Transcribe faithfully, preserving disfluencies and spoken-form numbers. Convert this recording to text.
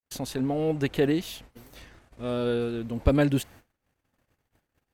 essentiellement décalé. Euh, donc pas mal de